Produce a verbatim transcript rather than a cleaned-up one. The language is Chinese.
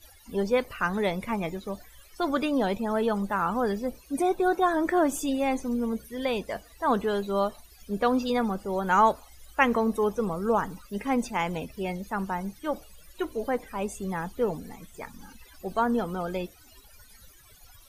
有些旁人看起来就说说不定有一天会用到，或者是你直接丢掉很可惜耶什么什么之类的。但我觉得说你东西那么多，然后办公桌这么乱，你看起来每天上班就就不会开心啊，对我们来讲啊。我不知道你有没有类